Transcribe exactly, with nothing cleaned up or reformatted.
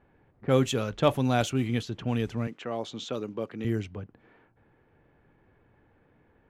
Coach, a uh, tough one last week against the twentieth ranked Charleston Southern Buccaneers, but